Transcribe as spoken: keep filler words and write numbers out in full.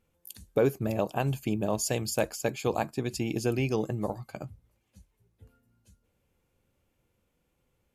Both male and female same-sex sexual activity is illegal in Morocco.